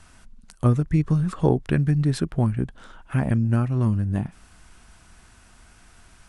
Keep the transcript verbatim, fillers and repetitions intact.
Other people have hoped and been disappointed. I am not alone in that.